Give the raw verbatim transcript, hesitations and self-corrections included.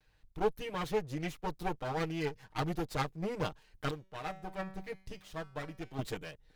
প্রতি মাসে জিনিসপত্র পাওয়া নিয়ে আমি তো চাপ নিই না, কারণ পাড়ার দোকান থেকে ঠিক সব বাড়িতে পৌঁছে দেয়।